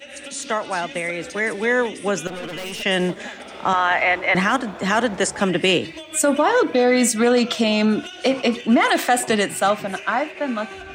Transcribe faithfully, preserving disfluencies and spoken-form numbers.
Start Wild Berries. Where where was the motivation, uh, and and how did how did this come to be? So Wild Berries really came. It, it manifested itself, and I've been lucky.